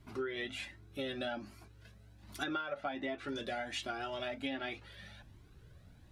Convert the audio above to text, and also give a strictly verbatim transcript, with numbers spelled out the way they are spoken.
bridge, and um, I modified that from the Dar style. And again, I